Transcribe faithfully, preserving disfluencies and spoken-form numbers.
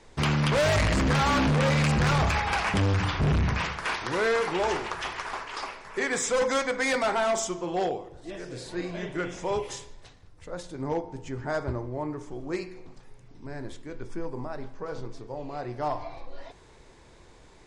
Praise God, praise God. Well, glory. It is so good to be in the house of the Lord. It's yes, good to see you, good folks. Trust and hope that you're having a wonderful week. Man, it's good to feel the mighty presence of Almighty God.